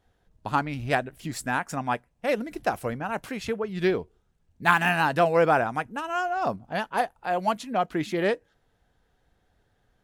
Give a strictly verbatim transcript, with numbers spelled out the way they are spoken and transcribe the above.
Behind me, he had a few snacks, and I'm like, hey, let me get that for you, man. I appreciate what you do. No, no, no, don't worry about it. I'm like, no, no, no. I, I, I want you to know I appreciate it.